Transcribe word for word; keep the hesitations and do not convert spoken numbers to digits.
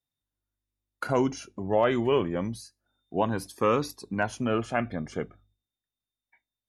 Coach Roy Williams won his first national championship.